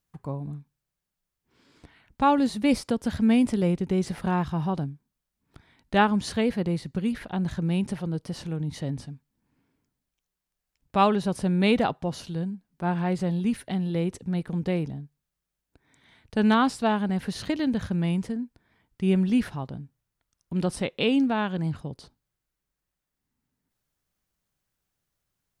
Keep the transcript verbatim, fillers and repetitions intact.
voorkomen. Paulus wist dat de gemeenteleden deze vragen hadden. Daarom schreef hij deze brief aan de gemeente van de Thessalonicensen. Paulus had zijn mede-apostelen waar hij zijn lief en leed mee kon delen. Daarnaast waren er verschillende gemeenten die hem lief hadden, omdat zij één waren in God.